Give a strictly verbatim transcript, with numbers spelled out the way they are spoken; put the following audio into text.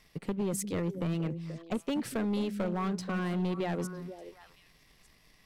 it could be a scary thing. And I think for me, for a long time, maybe I was